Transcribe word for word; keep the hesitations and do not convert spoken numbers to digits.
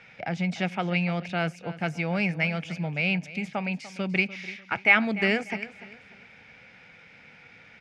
A gente já falou em outras ocasiões, né, em outros momentos, principalmente sobre até a mudança